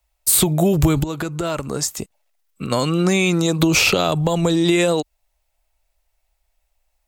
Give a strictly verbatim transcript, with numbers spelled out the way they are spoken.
сугубой благодарности. Но ныне душа обомлела.